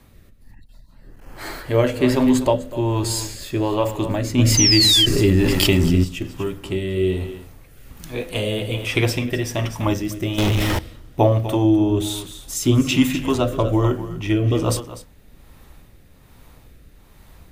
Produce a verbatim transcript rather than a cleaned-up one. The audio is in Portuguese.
Eu acho que esse é um dos tópicos filosóficos mais sensíveis que existe, porque é, é, chega a ser interessante como existem pontos científicos a favor de ambas as